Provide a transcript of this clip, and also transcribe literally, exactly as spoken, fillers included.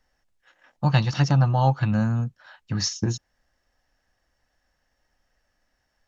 我感觉他家的猫可能有十